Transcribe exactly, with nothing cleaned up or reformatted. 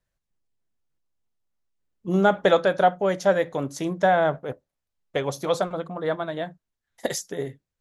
Una pelota de trapo hecha de con cinta eh, pegostiosa, no sé cómo le llaman allá. Este,